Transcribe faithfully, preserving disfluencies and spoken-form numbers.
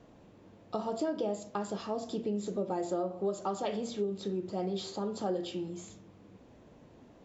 A hotel guest asked a housekeeping supervisor who was outside his room to replenish some toiletries